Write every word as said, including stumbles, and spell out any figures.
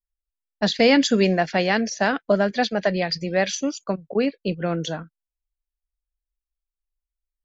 Es feien sovint de faiança o d'altres materials diversos com cuir i bronze.